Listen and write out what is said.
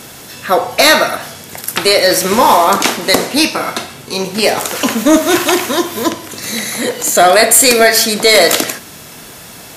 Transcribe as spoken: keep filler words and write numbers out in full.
However, there is more than paper in here. So let's see what she did.